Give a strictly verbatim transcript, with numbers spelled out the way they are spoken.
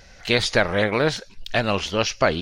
aquestes regles en els dos països.